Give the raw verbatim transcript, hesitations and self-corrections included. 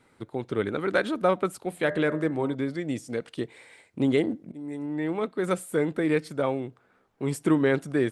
do controle. Na verdade, já dava pra desconfiar que ele era um demônio desde o início, né? Porque ninguém, nenhuma coisa santa iria te dar um, um instrumento desse.